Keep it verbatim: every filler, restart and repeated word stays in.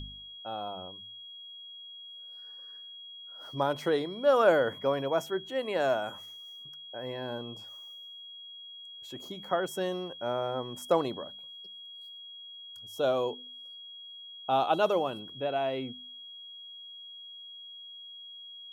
Um, Montre Miller going to West Virginia. And Shaquille Carson, um, Stony Brook. So uh, another one that I